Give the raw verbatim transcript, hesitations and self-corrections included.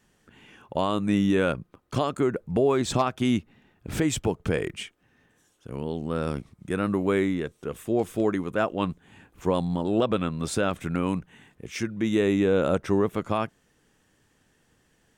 on the uh, Concord Boys Hockey Facebook page. So we'll uh, get underway at uh, four forty with that one from Lebanon this afternoon. It should be a, uh, a terrific hockey.